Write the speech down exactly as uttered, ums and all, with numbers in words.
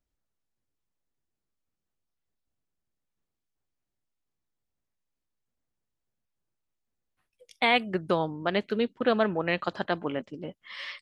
একদম, মানে তুমি পুরো আমার মনের কথাটা বলে দিলে।